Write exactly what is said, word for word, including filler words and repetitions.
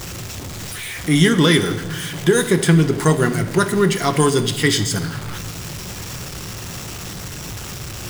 A year later, Derek attended the program at Breckenridge Outdoors Education Center.